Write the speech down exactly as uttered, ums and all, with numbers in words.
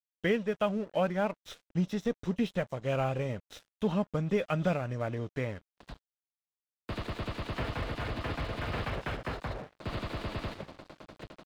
पेल देता हूँ और यार नीचे से फुटी स्टेप वगैरह आ रहे हैं, तो हाँ बंदे अंदर आने वाले होते हैं।